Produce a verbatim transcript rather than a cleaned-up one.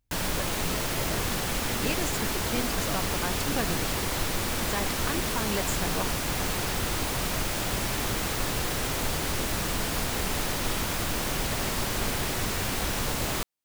Jedes dritte Kind ist dort bereits übergewichtig. Seit Anfang letzter Woche.